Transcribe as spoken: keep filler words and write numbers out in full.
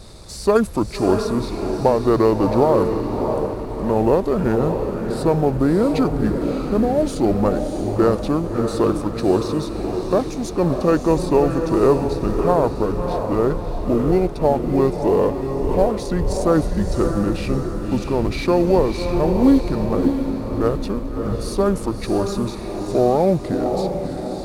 safer choices by that other driver. And on the other hand, some of the injured people can also make better and safer choices. That's what's going to take us over to Evanston Chiropractic today, where we'll talk with a car seat safety technician who's going to show us how we can make better and safer choices for our own kids.